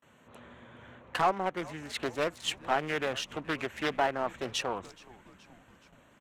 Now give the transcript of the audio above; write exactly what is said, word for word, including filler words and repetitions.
Kaum hatte sie sich gesetzt, sprang ihr der struppelige Vierbeiner auf den Schoß.